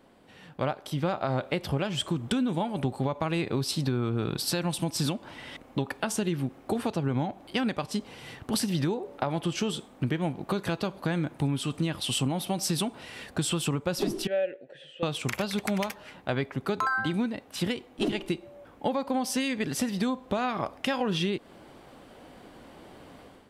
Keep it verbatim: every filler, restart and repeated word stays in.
Voilà, qui va euh, être là jusqu'au deux novembre. Donc on va parler aussi de ce lancement de saison. Donc installez-vous confortablement et on est parti pour cette vidéo. Avant toute chose, n'oubliez pas mon code créateur pour quand même pour me soutenir sur son lancement de saison, que ce soit sur le pass festival ou que ce soit sur le pass de combat avec le code Limoun Y T. On va commencer cette vidéo par Carole G.